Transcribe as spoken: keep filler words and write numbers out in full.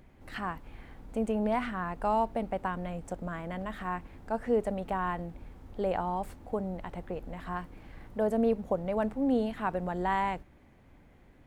ค่ะจริงๆเนื้อหาก็เป็นไปตามในจดหมายนั้นนะคะก็คือจะมีการ lay off คุณอัฐกฤษนะคะโดยจะมีผลในวันพรุ่งนี้ค่ะเป็นวันแรก